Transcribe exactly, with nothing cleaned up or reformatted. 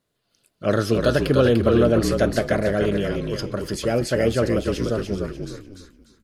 El resultat equivalent per una densitat de càrrega lineal o superficial segueix els mateixos arguments.